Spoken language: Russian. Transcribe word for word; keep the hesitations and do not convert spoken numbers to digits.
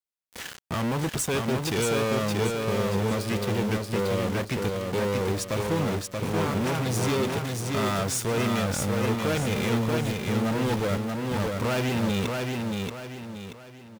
А могу посоветовать, а могу посоветовать э, вот, у нас дети любят э, напиток из тархуна. Можно сделать а, своими а, своими руками, и руками и намного, намного правильнее, правильнее